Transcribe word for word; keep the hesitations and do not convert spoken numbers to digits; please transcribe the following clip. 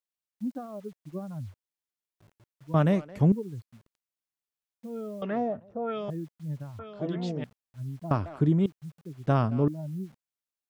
형사를 기관한 기관에 경고를 했습니다. 표현의 자유침해다. 그림이 아니다. 그림이 정치적이다. 논란이